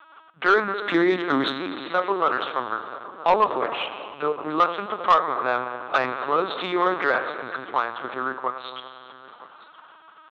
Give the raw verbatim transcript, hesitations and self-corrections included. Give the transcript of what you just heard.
During this period, I received several letters from her, all of which, though reluctant to part with them, I enclosed to your address in compliance with your request.